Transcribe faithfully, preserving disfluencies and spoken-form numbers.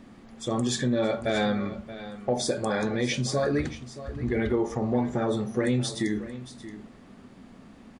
So I'm just going to um, offset my animation slightly. I'm going to go from one thousand frames to